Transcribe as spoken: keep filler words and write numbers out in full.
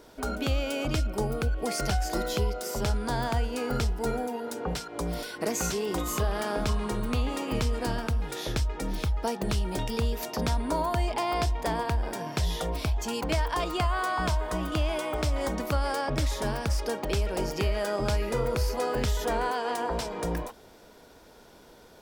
берегу, пусть так случится наяву, рассеется мираж, поднимет лифт на мой этаж. Тебя, а я, едва дыша, сто первой сделаю свой шаг.